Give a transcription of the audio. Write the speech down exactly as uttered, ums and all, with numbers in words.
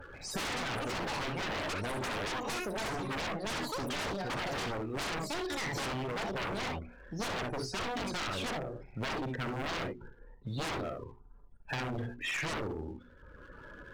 At the same time, they become ripe, yellow, and shriveled.